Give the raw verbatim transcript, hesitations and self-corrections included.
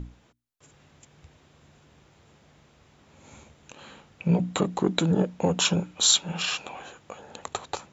ну какой то не очень смешной анекдот